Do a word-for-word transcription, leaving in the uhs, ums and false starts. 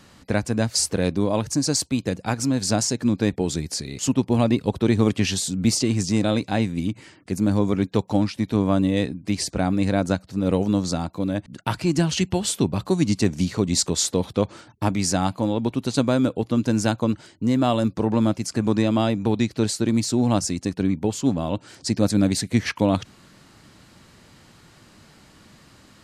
teda v stredu, ale chcem sa spýtať, ak sme v zaseknutej pozícii, sú tu pohľady, o ktorých hovoríte, že by ste ich zdieľali aj vy, keď sme hovorili to konštituovanie tých správnych rád zakotvené rovno v zákone. Aký je ďalší postup? Ako vidíte východisko z tohto, aby zákon, lebo tu sa bavíme o tom, ten zákon nemá len problematické body, a má aj body, ktoré, s ktorými súhlasíte, ktorý by posúval situáciu na vysokých školách.